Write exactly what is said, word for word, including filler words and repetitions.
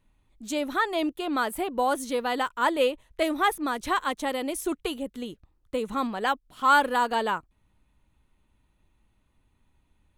जेव्हा नेमके माझे बॉस जेवायला आले तेव्हाच माझ्या आचाऱ्याने सुट्टी घेतली तेव्हा मला फार राग आला.